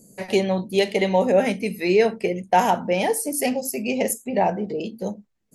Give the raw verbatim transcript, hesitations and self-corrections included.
Que no dia que ele morreu, a gente viu que ele estava bem assim, sem conseguir respirar direito.